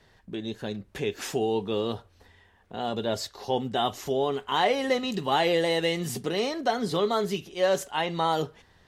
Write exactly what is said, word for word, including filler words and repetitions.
bin ich ein Peckvogel. Aber das kommt davon, Eile mit Weile, wenn's brennt, dann soll man sich erst einmal